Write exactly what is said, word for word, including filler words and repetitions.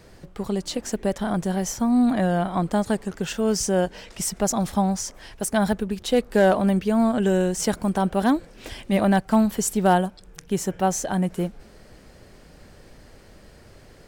Pour les Tchèques, ça peut être intéressant euh, d'entendre quelque chose euh, qui se passe en France. Parce qu'en République tchèque, euh, on aime bien le cirque contemporain, mais on n'a qu'un festival qui se passe en été.